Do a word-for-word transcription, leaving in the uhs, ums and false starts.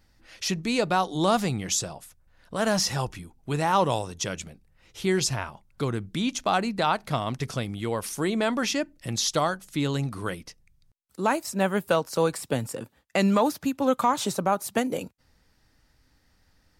should be about loving yourself. Let us help you without all the judgment. Here's how. Go to beachbody dot com to claim your free membership and start feeling great. Life's never felt so expensive, and most people are cautious about spending.